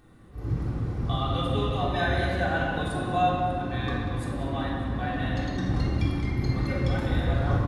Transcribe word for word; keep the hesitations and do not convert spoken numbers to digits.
दोस्तों तो અમે આવીએ છીએ હાલ કોસંબા અને કોસંબામાં એક ફાઇનલ મતલબ